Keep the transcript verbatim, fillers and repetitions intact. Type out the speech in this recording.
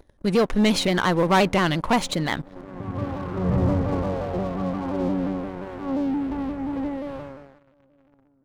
With your permission, I will ride down and question them.